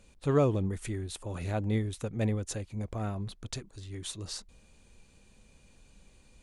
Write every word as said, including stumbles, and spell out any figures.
Sir Roland refused, for he had news that many were taking up arms, but it was useless.